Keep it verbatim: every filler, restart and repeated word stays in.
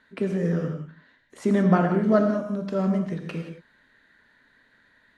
enriquecedor. Sin embargo, igual no, no te voy a mentir que